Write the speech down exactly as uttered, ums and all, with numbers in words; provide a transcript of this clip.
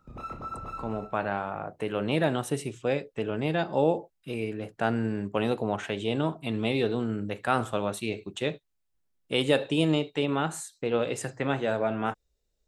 como para telonera, no sé si fue telonera o eh, le están poniendo como relleno en medio de un descanso, algo así, escuché. Ella tiene temas, pero esos temas ya van más